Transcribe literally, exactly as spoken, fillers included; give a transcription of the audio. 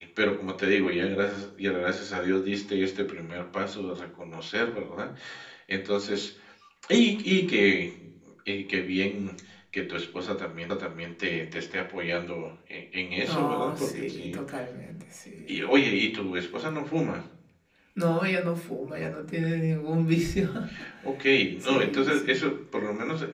Pero como te digo, ya gracias, ya gracias a Dios diste este primer paso de reconocer, ¿verdad? Entonces, y, y que, y que bien que tu esposa también, también te, te esté apoyando en, en eso, ¿verdad? No, Porque sí, sí. totalmente, sí. Y oye, ¿y tu esposa no fuma? No, ella no fuma, ella no tiene ningún vicio. Ok, no, Sí, entonces sí. eso, por lo menos